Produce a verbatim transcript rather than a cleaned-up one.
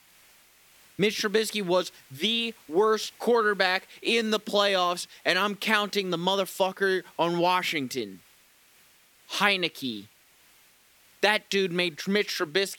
Mitch Trubisky was the worst quarterback in the playoffs, and I'm counting the motherfucker on Washington. Heineke. That dude made Mitch Trubisky